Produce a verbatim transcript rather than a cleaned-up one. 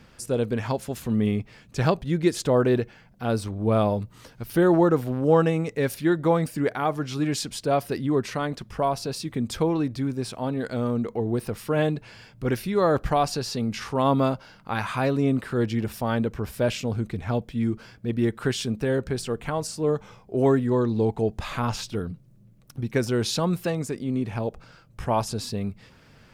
that have been helpful for me to help you get started as well. A fair word of warning, if you're going through average leadership stuff that you are trying to process, you can totally do this on your own or with a friend. But if you are processing trauma, I highly encourage you to find a professional who can help you, maybe a Christian therapist or counselor or your local pastor, because there are some things that you need help processing.